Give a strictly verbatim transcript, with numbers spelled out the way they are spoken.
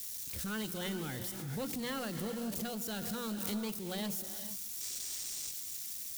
Iconic landmarks. Book now at global hotels dot com and make last